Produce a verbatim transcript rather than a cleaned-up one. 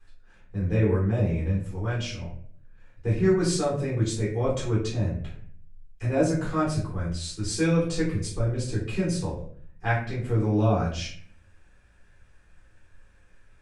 and they were many and influential, that here was something which they ought to attend. And as a consequence, the sale of tickets by Mister Kinsel, acting for the lodge,